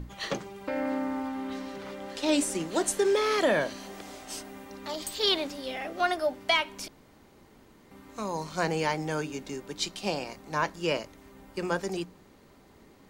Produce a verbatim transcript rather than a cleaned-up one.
Casey, what's the matter? I hate it here. I want to go back to... Oh, honey, I know you do, but you can't. Not yet. Your mother needs...